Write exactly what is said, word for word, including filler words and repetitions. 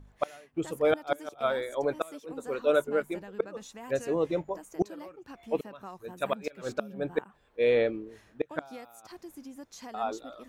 para incluso Das poder änderte haber sich eh, erst, aumentado als la sich cuenta, unser sobre todo en el primer Hausmeister tiempo, darüber pero en el beschwerte, segundo tiempo, dass der un error, otro más. El Toilettenpapierverbrauch Chaparría rasant gestiegen lamentablemente war. eh, Und deja jetzt hatte sie diese Challenge al, mit